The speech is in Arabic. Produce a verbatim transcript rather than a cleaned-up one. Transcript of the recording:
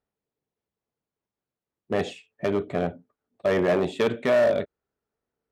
ماشي، حلو الكلام. طيب يعني الشركة